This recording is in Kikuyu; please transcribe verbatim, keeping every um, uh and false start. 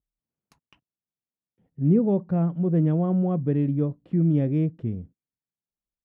Nĩ ũgoka mũthenya wa mwambĩrĩrio kiumia gĩkĩ?